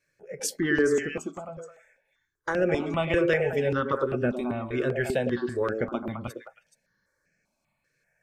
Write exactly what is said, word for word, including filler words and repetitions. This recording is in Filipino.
experience kasi parang alam mo, may mga ganun tayong movie na napapanood natin na we understand it more kapag nagbasa.